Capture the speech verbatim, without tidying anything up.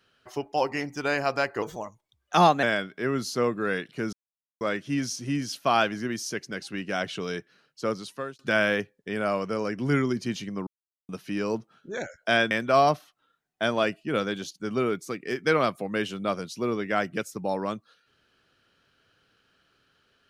football game today. How'd that go for him? Oh, man. man it was so great because, like, he's he's five. He's going to be six next week, actually. So it's his first day. You know, they're, like, literally teaching him the the field. Yeah. And handoff. And, like, you know, they just, they literally, it's like, it, they don't have formation or nothing. It's literally the guy gets the ball run.